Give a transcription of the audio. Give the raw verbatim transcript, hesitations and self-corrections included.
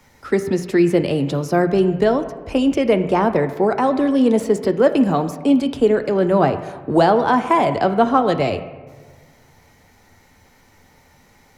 Christmas trees and angels are being built, painted, and gathered for elderly and assisted living homes in Decatur, Illinois, well ahead of the holiday.